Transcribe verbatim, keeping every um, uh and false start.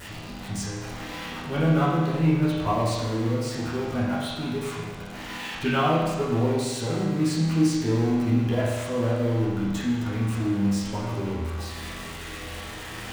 and said, "When another day has passed over us, it will perhaps be different. Tonight, the voice so recently stilled in death forever will be too painful in its one of the words.